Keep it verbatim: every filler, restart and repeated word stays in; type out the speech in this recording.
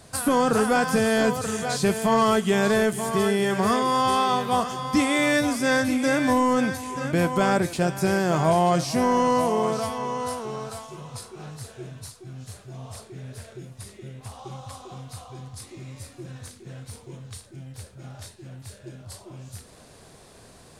صربتت شفا گرفتیم آقا، دین زنده مون به برکت عاشورا.